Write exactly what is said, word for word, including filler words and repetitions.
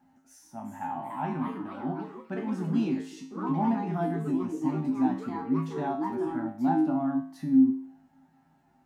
somehow. I don't know, but it was weird. She, the woman behind her did the same exact thing. Reached out with her left arm to